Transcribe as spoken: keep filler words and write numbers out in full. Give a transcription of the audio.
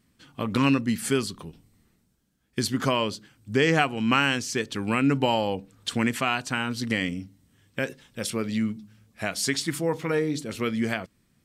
are going to be physical. It's because they have a mindset to run the ball twenty-five times a game. That, that's whether you have sixty-four plays. That's whether you have